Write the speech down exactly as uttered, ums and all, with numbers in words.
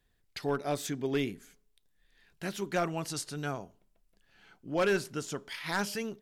toward us who believe. That's what God wants us to know. What is the surpassing